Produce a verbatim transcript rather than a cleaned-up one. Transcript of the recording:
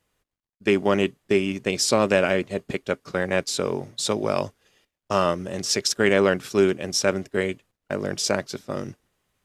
they wanted they they saw that I had picked up clarinet so so well. Um, and sixth grade I learned flute, and seventh grade I learned saxophone.